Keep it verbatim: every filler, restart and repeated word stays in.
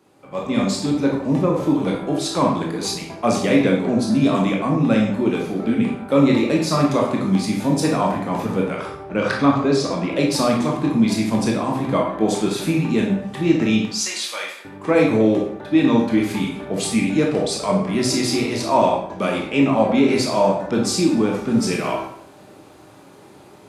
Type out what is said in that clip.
wat nie aanstootlik, onwelvoeglik of skadelik is nie. As jy dink ons nie aan die aanlyn kode voldoen nie, kan jy die Uitsaai-Klagtekommissie van Suid-Afrika verwittig. Rig klagtes aan die Uitsaai-Klagtekommissie van Suid-Afrika, posbus vier een twee drie ses vyf, Craig Hall twee nul twee vier of stuur die e-pos aan B C C S A by n a b s a punt co punt z a.